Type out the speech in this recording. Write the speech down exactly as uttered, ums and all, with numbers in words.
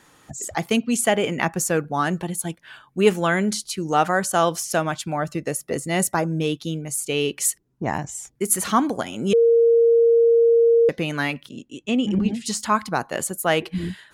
I think we said it in episode one, but it's like we have learned to love ourselves so much more through this business by making mistakes. Yes. It's just humbling. Being like any, mm-hmm. we've just talked about this. It's like mm-hmm.